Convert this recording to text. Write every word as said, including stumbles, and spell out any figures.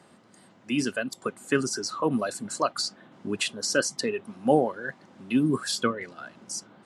These events put Phyllis's home life in flux, which necessitated more new storylines.